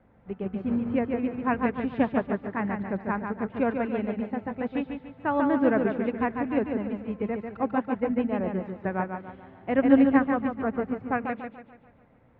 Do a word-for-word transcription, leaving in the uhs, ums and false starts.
Degegis iniciatiivis ფარგლებში შეხვედრა განაგრძობს ამბობს ჟურნალისტების სასახლეში სალომე ზურაბიშვილი ქართული ოცნების ლიდერებს კობახიძე მდინარეზე ზუსტება. ეროვნული თანხმობის პროცესის ფარგლებში